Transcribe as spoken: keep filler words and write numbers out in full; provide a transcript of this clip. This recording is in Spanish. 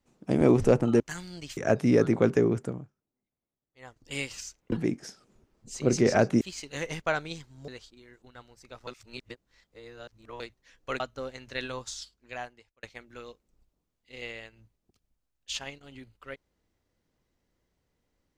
A mí me gusta bastante. Tan difícil. A ti, a ti, ¿cuál te gusta más? Mira, es... El Pix. Sí, Porque sí, sí, a es ti. difícil. Es, es- para mí es muy elegir una música folk eh, Danny Roy, por tanto, entre los grandes, por ejemplo, en Shine on You Crazy.